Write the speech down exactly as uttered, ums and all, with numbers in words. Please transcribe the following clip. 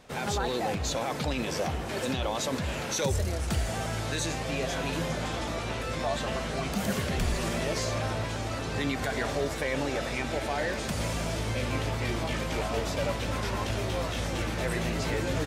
Absolutely. Like that. So how clean is that? That's Isn't that awesome? So yes, this is D S P. Crossover point. Everything is in this. Then you've got your whole family of amplifiers, and you can do you can do a whole setup in the trunk. Everything's hidden.